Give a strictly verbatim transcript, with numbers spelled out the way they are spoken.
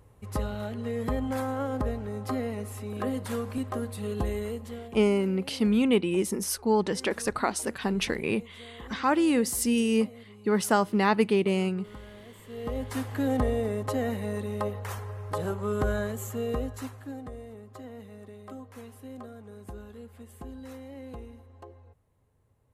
In communities and school districts across the country, how do you see yourself navigating